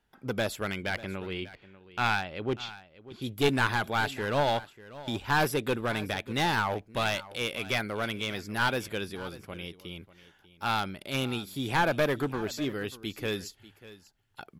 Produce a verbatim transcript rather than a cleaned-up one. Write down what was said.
the best running back, best in, the running back in the league, uh, which, uh, which he did not have last year at all. He has a good running back now, but it, again, the running game is not as good as it was in twenty eighteen. Um, and he, he had a better group of receivers because